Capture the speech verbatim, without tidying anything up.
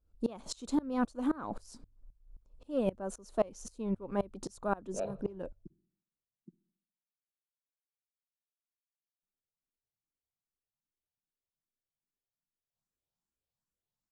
Yes, she turned me out of the house. Here, Basil's face assumed what may be described as an ugly look.